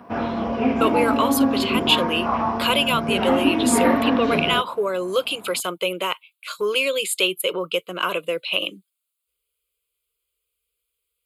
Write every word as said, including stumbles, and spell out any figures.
But we are also potentially cutting out the ability to serve people right now who are looking for something that clearly states it will get them out of their pain.